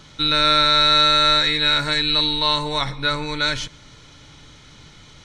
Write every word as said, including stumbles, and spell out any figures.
لا إله إلا الله وحده لا شريك